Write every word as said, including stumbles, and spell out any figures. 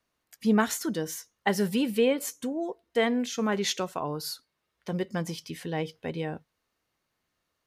Wie machst du das? Also wie wählst du denn schon mal die Stoffe aus, damit man sich die vielleicht bei dir